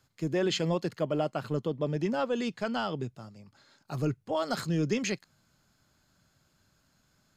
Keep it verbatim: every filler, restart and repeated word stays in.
כדי לשנות את קבלת ההחלטות במדינה ולהיכנע הרבה פעמים. אבל פה אנחנו יודעים ש...